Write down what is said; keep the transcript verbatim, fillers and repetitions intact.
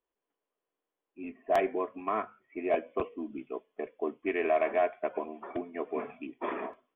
Il cyborg Ma si rialzò subito, per colpire la ragazza con un pugno fortissimo.